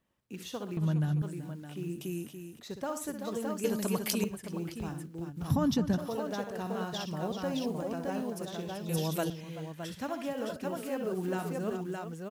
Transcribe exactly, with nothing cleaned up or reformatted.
אי אפשר להימנע מזה, כי כשאתה עושה דברים, נגיד, אתה מקליט באולפן. נכון שאתה יכול לדעת כמה השמעות היו, ואתה עדיין רוצה שיש מישהו, אבל כשאתה מגיע באולם, זה לא באולם,